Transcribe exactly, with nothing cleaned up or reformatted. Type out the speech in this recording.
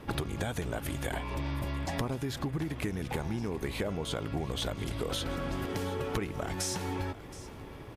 oportunidad en la vida para descubrir que en el camino dejamos algunos amigos. Primax.